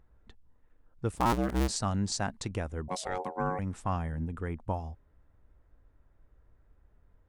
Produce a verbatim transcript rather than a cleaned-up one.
The father and son sat together beside the roaring fire in the great ball.